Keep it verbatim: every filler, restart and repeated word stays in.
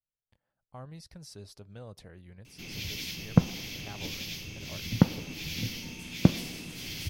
Armies consist of military units such as spearmen, cavalry, and archers.